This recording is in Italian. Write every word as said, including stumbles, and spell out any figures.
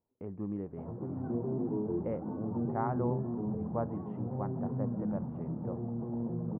e il duemilaventi è un calo di quasi il cinquantasette per cento.